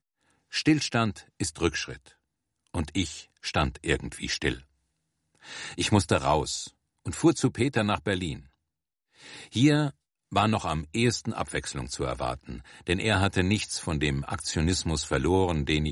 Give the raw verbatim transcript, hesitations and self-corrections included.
Stillstand ist Rückschritt. Und ich stand irgendwie still. Ich musste raus und fuhr zu Peter nach Berlin. Hier war noch am ehesten Abwechslung zu erwarten, denn er hatte nichts von dem Aktionismus verloren, den